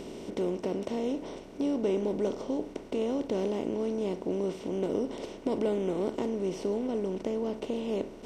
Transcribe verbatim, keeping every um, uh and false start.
Tượng cảm thấy như bị một lực hút kéo trở lại ngôi nhà của người phụ nữ. Một lần nữa anh quỳ xuống và luồn tay qua khe hẹp